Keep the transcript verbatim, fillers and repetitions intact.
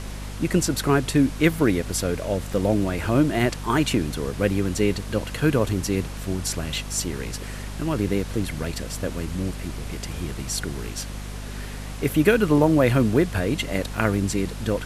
You can subscribe to every episode of The Long Way Home at iTunes or at radionz.co.nz forward slash series. And while you're there, please rate us. That way more people get to hear these stories. If you go to the Long Way Home webpage at r n z dot